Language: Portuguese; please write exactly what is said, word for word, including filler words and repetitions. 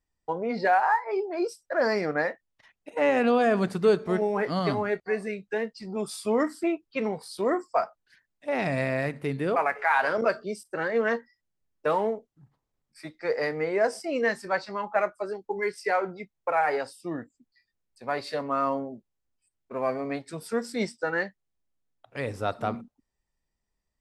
nome já é meio estranho, né? É, não é muito doido? Por... Um, tem um representante do surf que não surfa. É, entendeu? Fala, caramba, que estranho, né? Então, fica, é meio assim, né? Você vai chamar um cara para fazer um comercial de praia, surf. Você vai chamar um, provavelmente um surfista, né? É, exatamente.